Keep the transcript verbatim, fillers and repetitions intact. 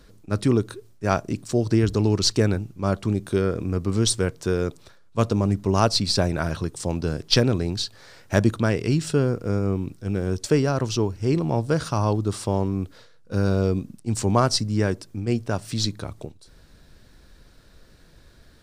Natuurlijk, ja, ik volgde eerst Dolores Cannon, maar toen ik uh, me bewust werd uh, wat de manipulaties zijn eigenlijk van de channelings, heb ik mij even um, een, uh, twee jaar of zo helemaal weggehouden van uh, informatie die uit metafysica komt.